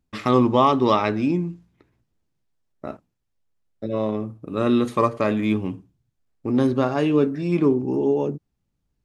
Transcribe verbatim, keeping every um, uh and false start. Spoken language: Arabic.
حنوا لبعض وقاعدين. اه، ده اللي اتفرجت عليهم. والناس بقى ايوه اديله.